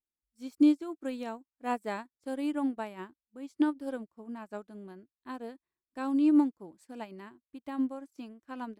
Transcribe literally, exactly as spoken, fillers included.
जिस्निजौ ब्रैआव राजा चरैरंगबाया बैष्णव धोरोमखौ नाजावदोंमोन आरो गावनि मुंखौ सोलायना पीताम्बर सिंह खालामदोंमोन।